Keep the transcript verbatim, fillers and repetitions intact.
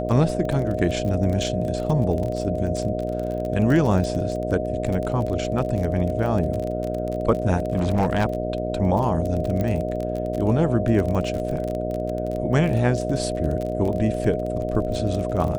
Unless the congregation of the mission is humble, said Vincent, and realizes that it can accomplish nothing of any value, but that it is more apt to mar than to make, it will never be of much effect. But when it has this spirit, it will be fit for the purposes of God.